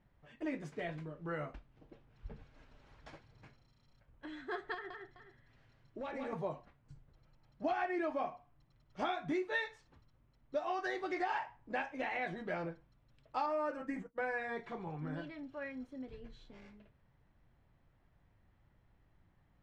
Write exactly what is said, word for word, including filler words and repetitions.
And look at the stats, bro. bro. What I need him for? What I need him for? Huh? Defense? The only thing he fucking got? Nah, he got ass rebounder. Oh, the defense, man. Come on, man. Need him for intimidation.